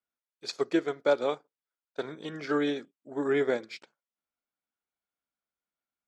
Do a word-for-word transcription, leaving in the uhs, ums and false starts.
is forgiven better than an injury revenged.